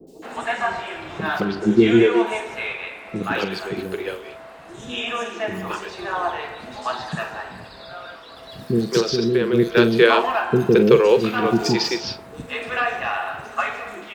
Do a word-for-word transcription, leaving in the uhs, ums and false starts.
小さし指がじゅうよんへんせいで愛ですね、ひっくりが上黄色い線の内側でお待ちください。Gracias, gracias. Dentro de